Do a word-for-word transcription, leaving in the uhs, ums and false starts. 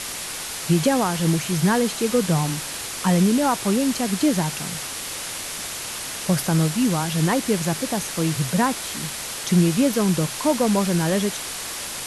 Wiedziała, że musi znaleźć jego dom, ale nie miała pojęcia, gdzie zacząć. Postanowiła, że najpierw zapyta swoich braci, czy nie wiedzą, do kogo może należeć